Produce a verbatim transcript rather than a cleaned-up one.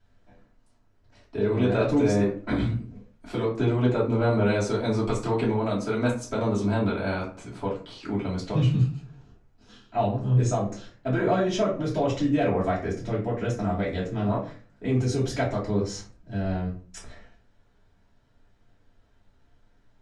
Det är roligt att eh, förlåt, det är roligt att november är så, en så pass tråkig månad, så det mest spännande som händer är att folk odlar mustasch. Ja, det är sant. Jag har ju kört mustasch tidigare år faktiskt och tagit bort resten av skägget, men ja. Det är inte så uppskattat hos eh,